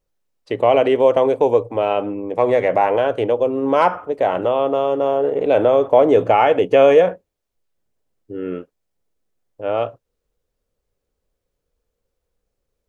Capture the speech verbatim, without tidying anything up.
Chỉ có là đi vô trong cái khu vực mà ừm, Phong Nha Kẻ Bàng á thì nó còn mát, với cả nó nó nó ý là nó có nhiều cái để chơi á. Ừ. Đó.